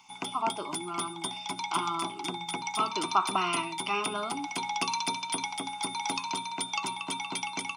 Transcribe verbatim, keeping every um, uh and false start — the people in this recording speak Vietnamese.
pho tượng uh, uh, pho tượng Phật Bà cao lớn.